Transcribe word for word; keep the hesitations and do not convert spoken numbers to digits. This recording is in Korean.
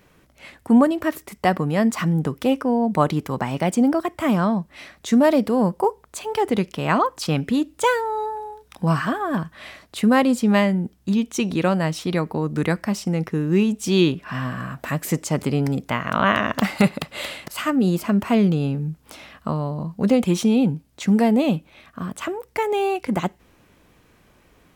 굿모닝 팝스 듣다 보면 잠도 깨고 머리도 맑아지는 것 같아요. 주말에도 꼭 챙겨드릴게요. 지엠피 짱! 와, 주말이지만 일찍 일어나시려고 노력하시는 그 의지, 아, 박수 쳐드립니다. 와, 삼이삼팔 님. 어, 오늘 대신 중간에 아, 잠깐의 그 낮